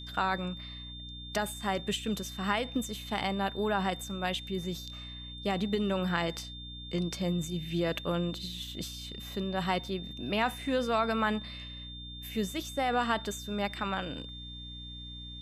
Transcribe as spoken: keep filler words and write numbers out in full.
tragen, dass halt bestimmtes Verhalten sich verändert oder halt zum Beispiel sich, ja, die Bindung halt intensiviert. Und ich, ich finde halt, je mehr Fürsorge man für sich selber hat, desto mehr kann man